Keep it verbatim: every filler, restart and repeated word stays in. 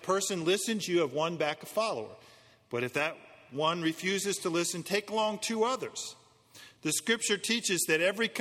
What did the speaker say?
person listens, you have won back a follower. But if that one refuses to listen, take along two others. The Scripture teaches that every